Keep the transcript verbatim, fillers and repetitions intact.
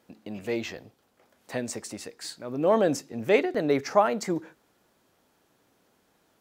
invasion, ten sixty-six. Now the Normans invaded and they've tried to